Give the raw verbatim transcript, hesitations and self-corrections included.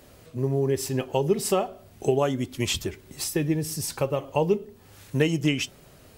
numunesini alırsa olay bitmiştir. İstediğiniz siz kadar alın, neyi değiştirin?